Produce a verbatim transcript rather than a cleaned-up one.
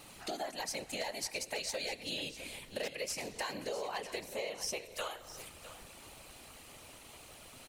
todas las entidades que estáis hoy aquí representando al tercer sector.